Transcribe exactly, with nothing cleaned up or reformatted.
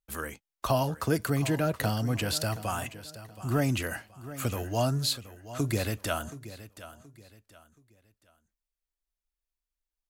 Call, click Grainger dot com or just stop by. Grainger, for the ones who get it done.